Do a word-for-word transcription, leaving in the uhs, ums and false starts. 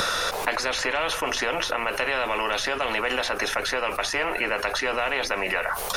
Exercirà les funcions en matèria de valoració del nivell de satisfacció del pacient i detecció d'àrees de millora.